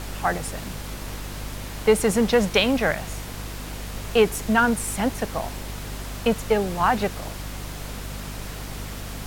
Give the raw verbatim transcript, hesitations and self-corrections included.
partisan. This isn't just dangerous. It's nonsensical. It's illogical.